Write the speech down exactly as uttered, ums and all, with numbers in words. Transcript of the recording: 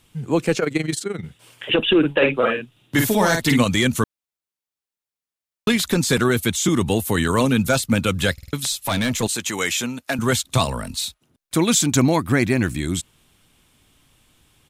We'll catch up again with you soon. Catch up soon. Thanks, Brian. Before acting on the information, please consider if it's suitable for your own investment objectives, financial situation, and risk tolerance. To listen to more great interviews,